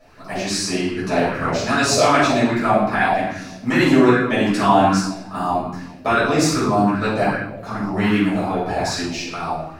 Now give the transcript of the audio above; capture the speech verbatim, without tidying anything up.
as you see the day approach. Now, there's so much in there we can't unpack, and many of you read it many times, um, but at least for the moment, let that kind of reading of the whole passage uh,